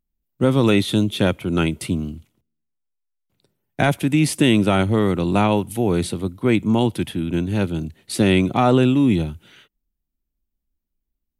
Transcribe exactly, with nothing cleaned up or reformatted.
Revelation chapter nineteen. After these things I heard a loud voice of a great multitude in heaven, saying, Alleluia!